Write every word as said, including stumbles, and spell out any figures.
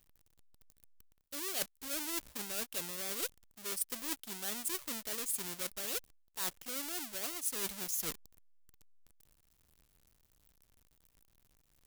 এই এপটোৱে মোৰ ফোনৰ কেমেৰাৰে বস্তুবোৰ কিমান যে সোনকালে চিনিব পাৰে তাক লৈ মই বৰ আচৰিত হৈছোঁ।